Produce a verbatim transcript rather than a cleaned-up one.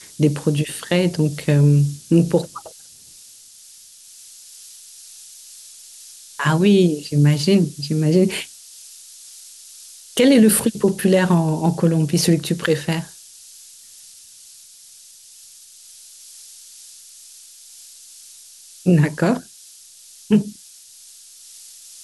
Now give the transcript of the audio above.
des produits frais. Donc, euh, donc pourquoi? Ah oui, j'imagine, j'imagine. Quel est le fruit populaire en, en Colombie, celui que tu préfères? D'accord.